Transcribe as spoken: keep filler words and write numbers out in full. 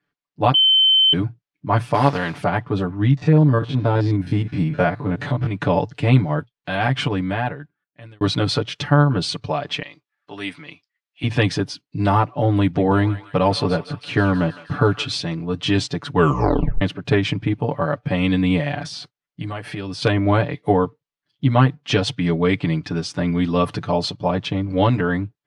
Lots do. My father, in fact, was a retail merchandising V P back when a company called Kmart actually mattered, and there was no such term as supply chain. Believe me, he thinks it's not only boring, but also that procurement, purchasing, logistics, where transportation people are a pain in the ass. You might feel the same way, or you might just be awakening to this thing we love to call supply chain, wondering